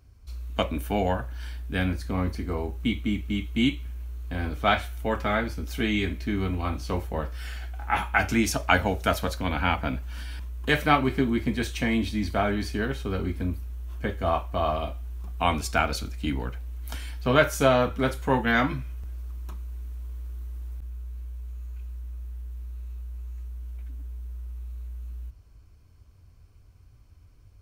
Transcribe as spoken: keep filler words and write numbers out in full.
button four, then it's going to go beep, beep, beep, beep, and flash four times, and three, and two, and one, and so forth. At least I hope that's what's going to happen. If not, we can we can just change these values here so that we can pick up uh, on the status of the keyboard. So let's uh, let's program.